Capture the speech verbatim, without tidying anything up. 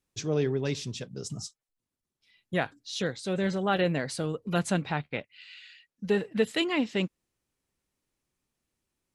it's really a relationship business. Yeah, sure. So there's a lot in there. So let's unpack it. The, the thing I think